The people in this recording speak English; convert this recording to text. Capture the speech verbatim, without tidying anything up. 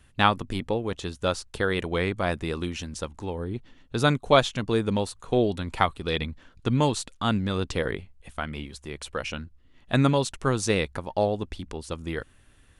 Now the people, which is thus carried away by the illusions of glory, is unquestionably the most cold and calculating, the most unmilitary, if I may use the expression, and the most prosaic of all the peoples of the earth.